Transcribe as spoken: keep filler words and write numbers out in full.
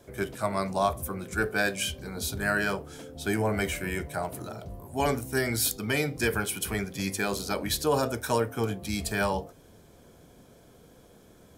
could come unlocked from the drip edge in the scenario, so you want to make sure you account for that. One of the things, the main difference between the details is that we still have the color-coded detail